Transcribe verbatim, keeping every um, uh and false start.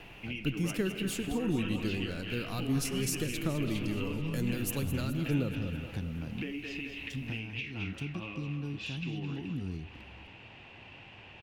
But these characters should totally be doing that. They're obviously a sketch comedy duo, and there's like not even of them. Cần mẫn và hãy làm cho đức tin nơi cá nhân mỗi người.